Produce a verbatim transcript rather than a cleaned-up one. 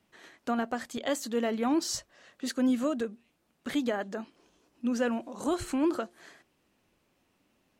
dans la partie est de l'Alliance jusqu'au niveau de brigade. Nous allons refondre